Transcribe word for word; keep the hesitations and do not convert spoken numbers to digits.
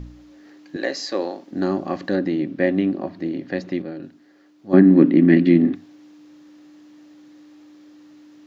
Less so now after the banning of the festival, one would imagine.